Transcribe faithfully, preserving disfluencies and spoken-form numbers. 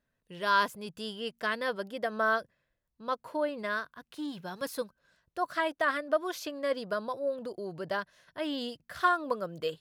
ꯔꯥꯖꯅꯤꯇꯤꯒꯤ ꯀꯥꯟꯅꯕꯒꯤꯗꯃꯛ ꯃꯈꯣꯏꯅ ꯑꯀꯤꯕ ꯑꯃꯁꯨꯡ ꯇꯣꯈꯥꯏ ꯇꯥꯍꯟꯕꯕꯨ ꯁꯤꯡꯅꯔꯤꯕ ꯃꯑꯣꯡꯗꯨ ꯎꯕꯗ ꯑꯩ ꯈꯥꯡꯕ ꯉꯝꯗꯦ꯫